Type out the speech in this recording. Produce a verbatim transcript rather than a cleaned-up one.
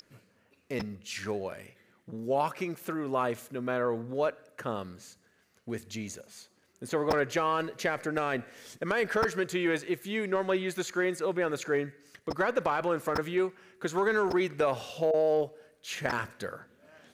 and joy. Walking through life no matter what comes with Jesus. And so we're going to John chapter nine. And my encouragement to you is if you normally use the screens, it'll be on the screen, but grab the Bible in front of you because we're going to read the whole chapter.